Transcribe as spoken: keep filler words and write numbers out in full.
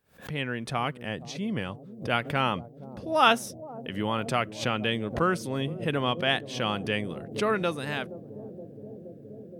pandering talk at gmail dot com. Plus, if you want to talk to Sean Dangler personally, hit him up at Sean Dangler. Jordan doesn't have